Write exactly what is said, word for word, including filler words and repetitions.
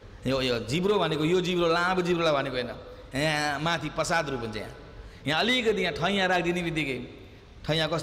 यो यो जिब्रो भनेको यो जिब्रो लामो जिब्रोलाई भनेको होइन, यहाँ माथि पसाद रूप हुन्छ। यहाँ यहाँ अलिकति यहाँ ठैया राखिदिने बित्तिकै ठैया कस्तो